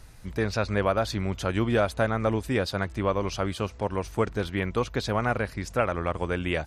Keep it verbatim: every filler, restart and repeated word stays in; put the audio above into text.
Intensas nevadas y mucha lluvia. Hasta en Andalucía se han activado los avisos por los fuertes vientos que se van a registrar a lo largo del día.